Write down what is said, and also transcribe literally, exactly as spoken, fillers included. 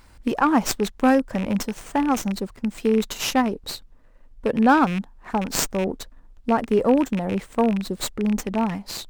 The ice was broken into thousands of confused shapes, but none, Hans thought, like the ordinary forms of splintered ice.